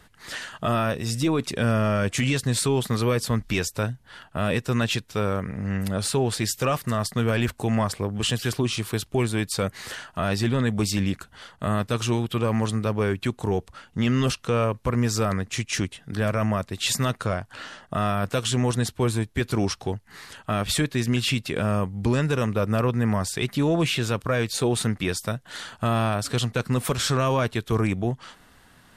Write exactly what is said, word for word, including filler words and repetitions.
Сделать чудесный соус, называется он песто. Это, значит, соус из трав на основе оливкового масла. В большинстве случаев используется зеленый базилик. Также туда можно добавить укроп, немножко пармезана, чуть-чуть для аромата, чеснока. Также можно использовать петрушку. Все это измельчить блендером до однородной массы. Эти овощи заправить соусом песто, скажем так, нафаршировать эту рыбу.